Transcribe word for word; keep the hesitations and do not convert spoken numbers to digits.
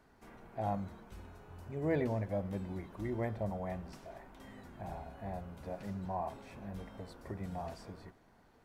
Um, you really want to go midweek. We went on a Wednesday uh, and uh, in March, and it was pretty nice as you